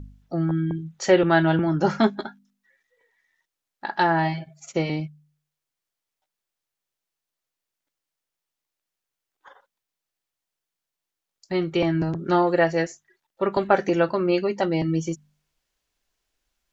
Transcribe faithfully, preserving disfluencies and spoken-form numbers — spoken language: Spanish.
un ser humano al mundo. Ay, sí, entiendo. No, gracias por compartirlo conmigo y también me hiciste